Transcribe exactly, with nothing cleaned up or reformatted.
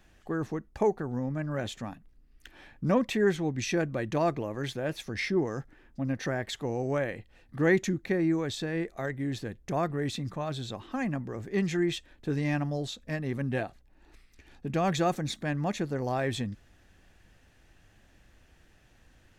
square foot poker room and restaurant. No tears will be shed by dog lovers, that's for sure, when the tracks go away. Gray two K U S A argues that dog racing causes a high number of injuries to the animals and even death. The dogs often spend much of their lives in